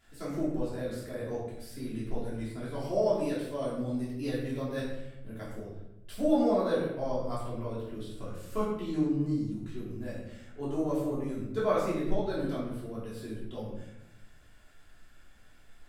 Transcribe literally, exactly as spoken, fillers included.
Som fotbollsälskare och Sillypodden-lyssnare så har vi ett förmånligt erbjudande där du kan få två månader av Aftonbladet Plus för fyrtionio kronor. Och då får du ju inte bara Sillypodden utan du får dessutom